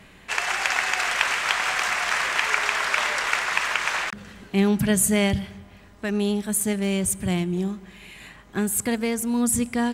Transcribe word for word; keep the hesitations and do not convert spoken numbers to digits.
É um prazer para mim receber esse prémio. Escrever música